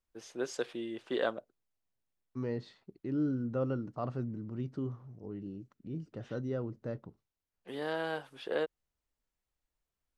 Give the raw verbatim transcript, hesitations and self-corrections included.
بس لسه في في امل. ماشي. ايه الدولة اللي اتعرفت بالبوريتو والكاساديا والتاكو؟ ياه مش قادر.